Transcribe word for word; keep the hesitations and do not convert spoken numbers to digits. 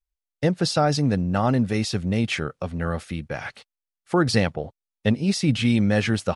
emphasizing the non-invasive nature of neurofeedback. For example, an E C G measures the